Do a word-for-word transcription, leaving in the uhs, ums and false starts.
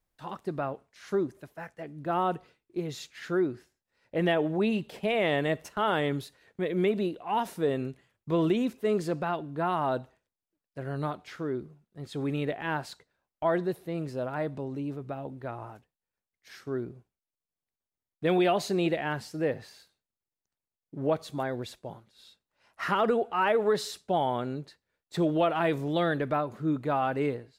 talked about truth, the fact that God is truth, and that we can, at times, maybe often, believe things about God that are not true. And so we need to ask, are the things that I believe about God true? Then we also need to ask this, what's my response? How do I respond to what I've learned about who God is?